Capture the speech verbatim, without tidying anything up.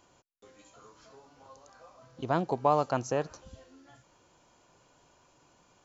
иван купала концерт